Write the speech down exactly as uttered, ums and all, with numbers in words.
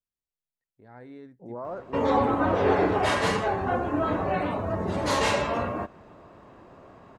E aí ele, tipo... Uau, uau.